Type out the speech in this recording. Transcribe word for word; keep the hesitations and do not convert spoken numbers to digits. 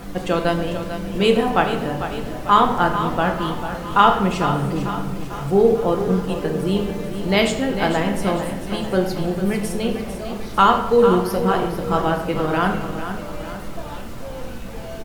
चौदह में मेधा पाटीदार आम आदमी पार्टी आप में शामिल हुई। वो और उनकी तंजीम national alliance of peoples movements ने आपको लोकसभा इंतखाबात के दौरान